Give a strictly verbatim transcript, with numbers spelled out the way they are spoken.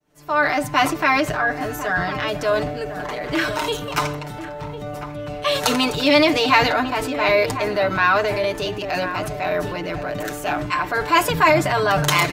As far as pacifiers are concerned, I don't look what they're doing. I mean, even if they have their own pacifier in their mouth, they're gonna take the other pacifier with their brother. So, yeah, for pacifiers, I love Abby.